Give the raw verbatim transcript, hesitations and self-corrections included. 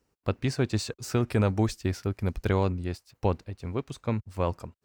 Подписывайтесь, ссылки на Boosty и ссылки на Patreon есть под этим выпуском. Welcome!